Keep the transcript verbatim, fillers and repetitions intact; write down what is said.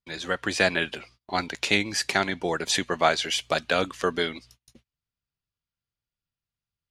is represented on the Kings County Board of Supervisors by Doug Verboon.